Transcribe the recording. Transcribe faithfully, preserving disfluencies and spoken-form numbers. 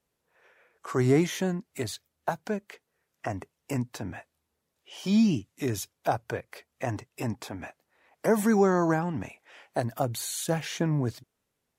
Creation is epic and intimate. He is epic and intimate. Everywhere around me, an obsession with